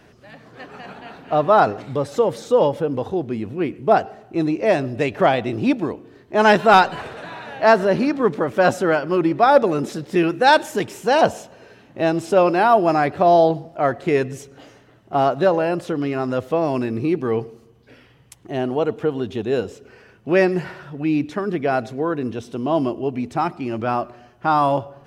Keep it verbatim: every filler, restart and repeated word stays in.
אבל בסוף סוף הם בחרו בעברית. But in the end, they cried in Hebrew. And I thought, as a Hebrew professor at Moody Bible Institute, that's success. And so now when I call our kids, uh, they'll answer me on the phone in Hebrew. And what a privilege it is. When we turn to God's Word in just a moment, we'll be talking about how